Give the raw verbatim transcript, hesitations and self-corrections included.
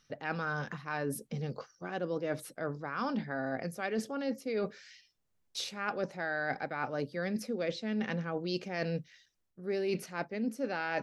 Emma has an incredible gift around her. And so I just wanted to chat with her about like your intuition and how we can really tap into that